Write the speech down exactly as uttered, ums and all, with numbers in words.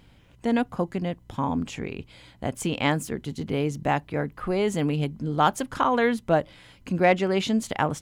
than a coconut palm tree? That's the answer to today's backyard quiz, and we had lots of callers, but congratulations to Alice